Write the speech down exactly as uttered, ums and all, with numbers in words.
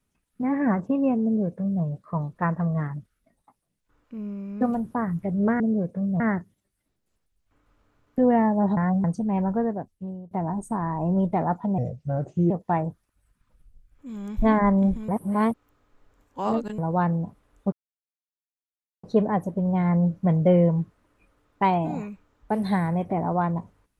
เนื้อหาที่เรียนมันอยู่ตรงไหนของการทำงานอืคือมันมต่างกันมากมันอยู่ตรงไหนมากคือเวลาเราทำงานใช่ไหมมันก็จะแบบมีแต่ละสายมีแต่ละแผนกหน้าที่ออกไปอืมฮึงานอืมฮึและงานอ๋อกันในแต่ละวันน่ะคิดอาจจะเป็นงานเหมือนเดิมแต่อืมปัญหาในแต่ละวันอ่ะ